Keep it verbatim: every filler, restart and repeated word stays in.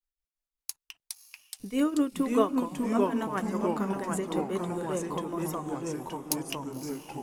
Dhiuru tugo oko, Baba nowacho kokalo gazet obed godo e kom mosomo.